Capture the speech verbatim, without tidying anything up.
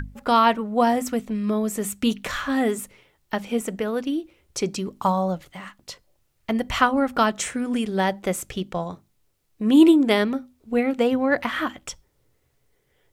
God was with Moses because of his ability to do all of that. And the power of God truly led this people, meeting them where they were at.